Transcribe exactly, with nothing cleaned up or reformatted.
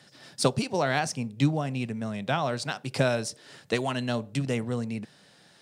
So people are asking, do I need a million dollars? Not because they want to know, do they really need